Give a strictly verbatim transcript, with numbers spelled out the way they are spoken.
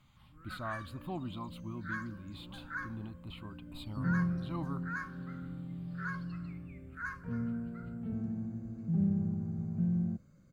Besides, the full results will be released the minute the short ceremony is over.